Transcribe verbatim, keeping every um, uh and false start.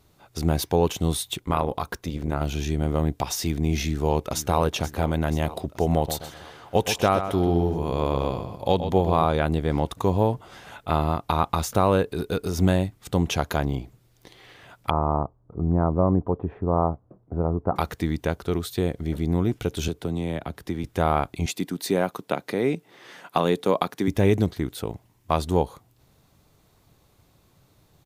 sme spoločnosť málo aktívna, že žijeme veľmi pasívny život a stále čakáme na nejakú pomoc od štátu, od Boha, ja neviem od koho. A, a, a stále sme v tom čakaní. A mňa veľmi potešila zrazu tá aktivita, ktorú ste vyvinuli, pretože to nie je aktivita inštitúcie ako takej, ale je to aktivita jednotlivcov, vás dvoch.